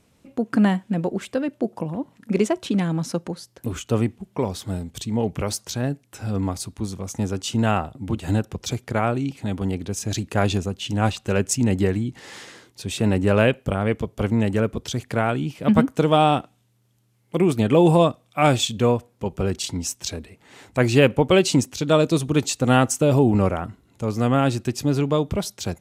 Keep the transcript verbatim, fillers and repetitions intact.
Pukne, nebo už to vypuklo? Kdy začíná masopust? Už to vypuklo, jsme přímo uprostřed. Masopust vlastně začíná buď hned po Třech králích, nebo někde se říká, že začíná Štelecí nedělí, což je neděle, právě po první neděle po Třech králích a mm-hmm. pak trvá různě dlouho až do popeleční středy. Takže popeleční středa letos bude čtrnáctého února. To znamená, že teď jsme zhruba uprostřed.